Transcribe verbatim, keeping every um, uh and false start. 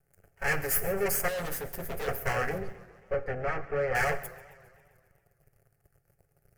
I have this legal sign of certificate authority, but they're not grayed out.